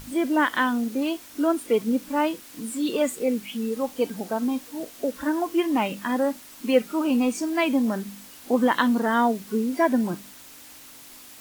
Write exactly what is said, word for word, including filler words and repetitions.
जेब्ला आं बे लन्चपेडनिफ्राय G S L भि रकेट हगारनायखौ अख्राङाव बिरनाय आरो बेरफ्रुहैनायसिम नायदोंमोन, अब्ला आं राव गैयै जादोंमोन।